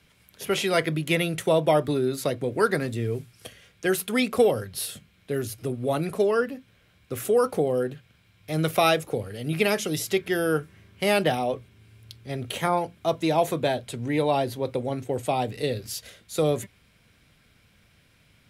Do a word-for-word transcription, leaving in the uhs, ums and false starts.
especially like a beginning twelve bar blues, like what we're going to do, there's three chords. There's the one chord, the four chord, and the five chord. And you can actually stick your hand out and count up the alphabet to realize what the one, four, five is. So if